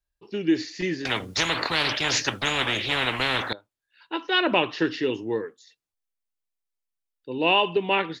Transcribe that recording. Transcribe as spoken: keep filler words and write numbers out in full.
through this season of democratic instability here in America, I thought about Churchill's words. The law of democracy